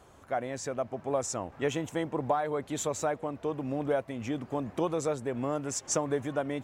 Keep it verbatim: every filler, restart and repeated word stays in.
carência da população. E a gente vem para o bairro aqui, só sai quando todo mundo é atendido, quando todas as demandas são devidamente